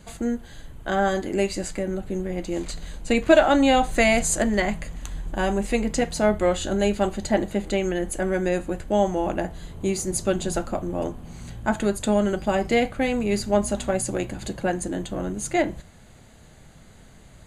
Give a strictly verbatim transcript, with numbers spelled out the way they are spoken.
and it leaves your skin looking radiant. So you put it on your face and neck um, with fingertips or a brush and leave on for ten to fifteen minutes and remove with warm water using sponges or cotton wool. Afterwards tone and apply day cream. Use once or twice a week after cleansing and toning the skin.